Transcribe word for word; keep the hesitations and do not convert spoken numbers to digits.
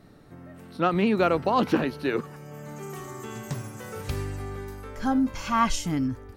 It's not me you got to apologize to. Compassion.